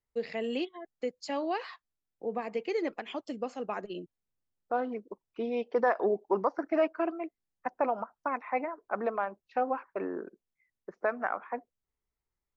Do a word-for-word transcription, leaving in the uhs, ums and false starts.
وخليها تتشوح، وبعد كده نبقى نحط البصل بعدين. طيب اوكي كده، والبصل كده يكرمل حتى لو محطوط على حاجة قبل ما تشوح في ال- في السمنة او حاجة؟